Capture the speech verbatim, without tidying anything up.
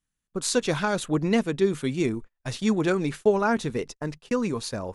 But such a house would never do for you, as you would only fall out of it and kill yourself.